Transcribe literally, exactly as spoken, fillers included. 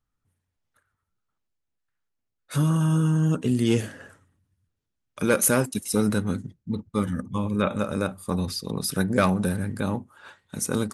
ها اللي لا، سألت السؤال ده متكرر. اه لا لا لا، خلاص خلاص، رجعه ده رجعه. هسألك